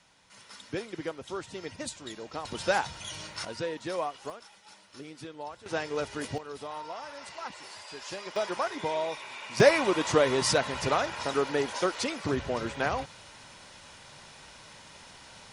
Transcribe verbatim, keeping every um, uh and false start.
bidding to become the first team in history to accomplish that. Isaiah Joe out front, leans in, launches, angle left three-pointer is online, and splashes. To Chenga Thunder Moneyball. Zay with a tray, his second tonight. Thunder have made thirteen three-pointers now.